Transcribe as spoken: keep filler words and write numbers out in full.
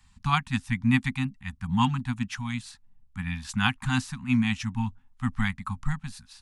Thought is significant at the moment of a choice, but it is not constantly measurable for practical purposes.